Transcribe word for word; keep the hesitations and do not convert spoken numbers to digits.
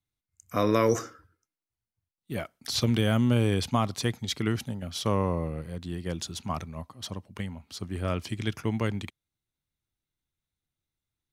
Allow. Ja, som det er med smarte tekniske løsninger, så er de ikke altid smarte nok, og så er der problemer. Så vi har fik lidt klumper i den